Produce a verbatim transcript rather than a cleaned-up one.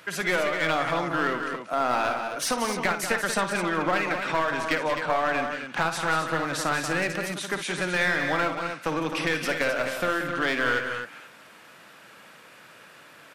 Years ago in our home group, uh, someone got sick or something. We were writing a card, his get well card, and passed around for everyone to sign. Said, hey, put some scriptures in there. And one of the little kids, like a, a third grader,